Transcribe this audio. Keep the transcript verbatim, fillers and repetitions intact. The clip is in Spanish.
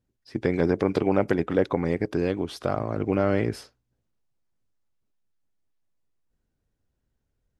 Si tengas de pronto alguna película de comedia que te haya gustado alguna vez.